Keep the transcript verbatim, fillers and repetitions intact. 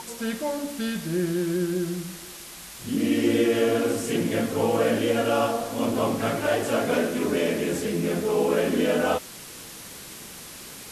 sie kommt sie den. Wir singen frohe Lieder und um kein Kreuz ergönnt, wir singen frohe Lieder.